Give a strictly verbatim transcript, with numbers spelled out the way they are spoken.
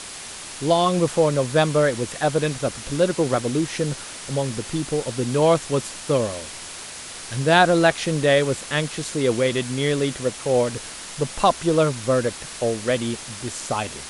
Long before November, it was evident that the political revolution among the people of the North was thorough, and that election day was anxiously awaited merely to record the popular verdict already decided.